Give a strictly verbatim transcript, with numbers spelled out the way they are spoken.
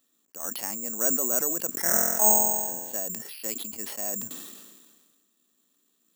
D'Artagnan read the letter with apparent calm and said, shaking his head,